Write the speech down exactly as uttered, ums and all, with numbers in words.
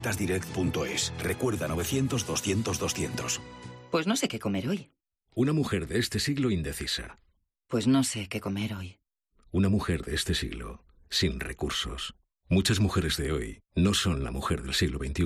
direct punto es. Recuerda novecientos, doscientos, doscientos. Pues no sé qué comer hoy. Una mujer de este siglo indecisa. Pues no sé qué comer hoy. Una mujer de este siglo sin recursos. Muchas mujeres de hoy no son la mujer del siglo veintiuno.